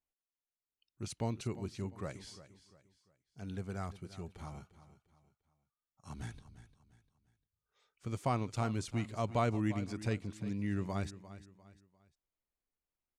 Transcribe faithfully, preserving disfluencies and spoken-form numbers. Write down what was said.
Respond to it with your grace and live it out with your power. Amen. For the final time this week, our Bible readings are taken from the New Revised